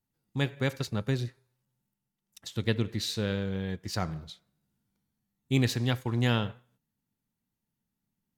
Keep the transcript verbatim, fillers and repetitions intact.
μέχρι που έφτασε να παίζει στο κέντρο της, ε, της άμυνας. Είναι σε μια φουρνιά